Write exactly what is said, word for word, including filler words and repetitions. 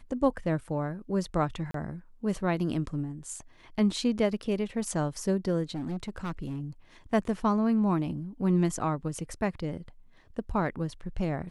The book, therefore, was brought to her, with writing implements, and she dedicated herself so diligently to copying that the following morning, when Miss Arbe was expected, the part was prepared.